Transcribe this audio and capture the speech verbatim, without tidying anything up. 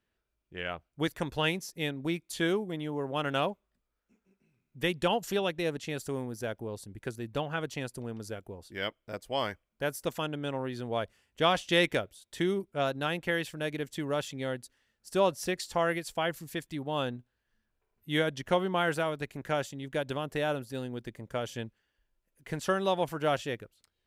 Yeah. With complaints in week two when you were one and oh, they don't feel like they have a chance to win with Zach Wilson because they don't have a chance to win with Zach Wilson. Yep, that's why. That's the fundamental reason why. Josh Jacobs, two, uh, nine carries for negative two rushing yards, still had six targets, five for fifty-one. You had Jacoby Myers out with the concussion. You've got Devontae Adams dealing with the concussion. Concern level for Josh Jacobs?